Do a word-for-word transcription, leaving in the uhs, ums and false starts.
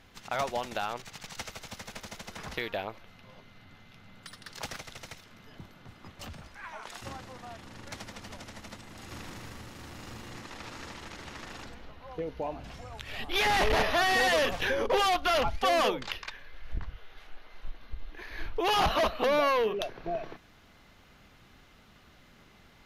I got one down. Two down. Kill one. Yes! What the fuck? Whoa!